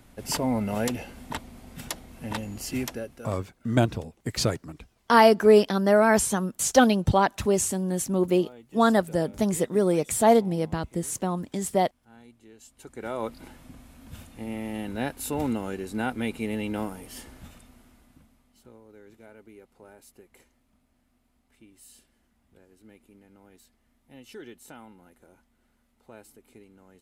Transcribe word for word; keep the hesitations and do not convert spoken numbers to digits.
that solenoid and see if that does. Of mental excitement. I agree, and there are some stunning plot twists in this movie. One of the things that really excited me about this film is that I just took it out, and that solenoid is not making any noise. So there's got to be a plastic piece that is making a noise. And it sure did sound like a plastic hitting noise.